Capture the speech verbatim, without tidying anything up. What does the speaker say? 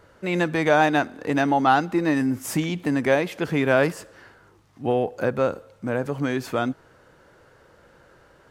begeben, in einem Moment, in einer Zeit, in einer geistlichen Reise, wo eben wir einfach müssen